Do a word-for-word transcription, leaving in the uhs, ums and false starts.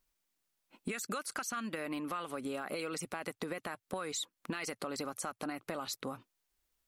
Jos Gotska Sandönin valvojia ei olisi päätetty vetää pois, naiset olisivat saattaneet pelastua.